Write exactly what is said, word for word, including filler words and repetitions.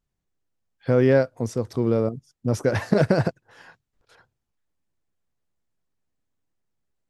Hell yeah, on se retrouve là-bas. Dans ce cas.